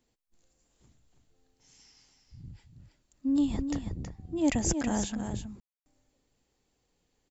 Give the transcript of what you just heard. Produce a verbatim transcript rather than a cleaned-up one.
нет не расскажем